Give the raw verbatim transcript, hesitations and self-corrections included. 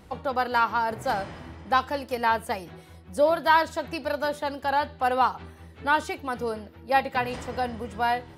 ऑक्टोबरला हा अर्ज दाखल केला जाईल। जोरदार शक्ती प्रदर्शन करत परवा नाशिकमधून या ठिकाणी छगन भुजबळ